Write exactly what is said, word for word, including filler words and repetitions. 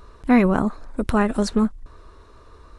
"Very well," replied Ozma.